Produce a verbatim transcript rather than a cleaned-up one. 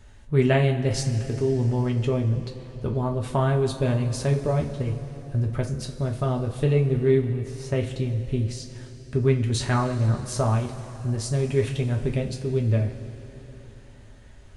We lay and listened with all the more enjoyment that while the fire was burning so brightly, and the presence of my father filling the room with safety and peace, the wind was howling outside and the snow drifting up against the window.